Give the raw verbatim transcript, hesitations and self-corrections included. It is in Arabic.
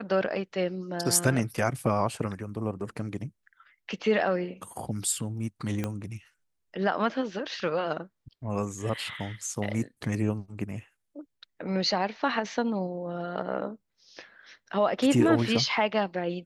دار ايتام استني، آه، انت عارفة عشرة مليون دولار دول كام جنيه؟ كتير قوي. خمسمية مليون جنيه. لا ما تهزرش بقى. ما بهزرش، خمسمية مليون جنيه. مش عارفة، حاسة انه آه، هو اكيد كتير ما قوي، فيش صح؟ حاجة بعيد